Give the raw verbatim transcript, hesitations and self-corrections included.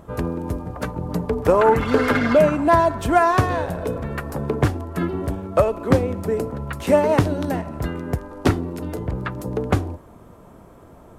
Though you may not drive a great big Cadillac,